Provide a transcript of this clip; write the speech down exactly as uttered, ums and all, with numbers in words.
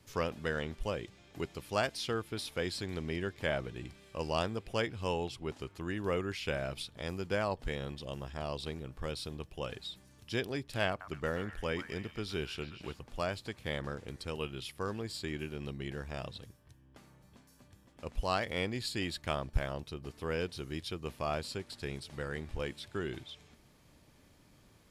front bearing plate. With the flat surface facing the meter cavity, align the plate holes with the three rotor shafts and the dowel pins on the housing and press into place. Gently tap the bearing plate into position with a plastic hammer until it is firmly seated in the meter housing. Apply anti-seize compound to the threads of each of the five sixteenths bearing plate screws.